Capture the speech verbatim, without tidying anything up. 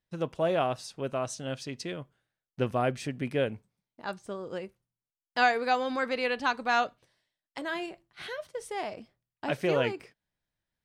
to the playoffs with Austin F C too. The vibe should be good. Absolutely. All right, we got one more video to talk about. And I have to say, I, I feel, feel like, like